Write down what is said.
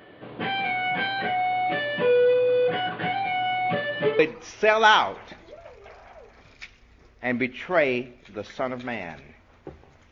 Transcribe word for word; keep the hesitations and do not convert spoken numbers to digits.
Would sell out and betray the Son of Man.